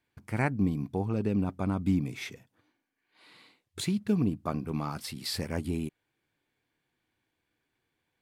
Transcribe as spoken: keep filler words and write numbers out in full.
kradným pohledem na pana Býmiše. Přítomný pan domácí se raději